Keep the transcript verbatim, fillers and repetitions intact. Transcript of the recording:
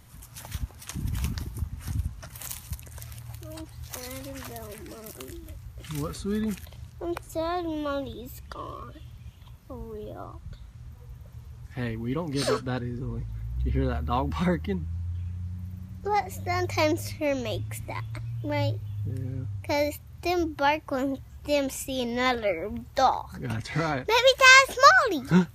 I'm sad about Mommy. What, sweetie? I'm sad Mommy's gone. For real. Hey, we don't give up that easily. Did you hear that dog barking? But sometimes her makes that, right? Yeah. Because them bark when them see another dog. That's right. Maybe that's Molly.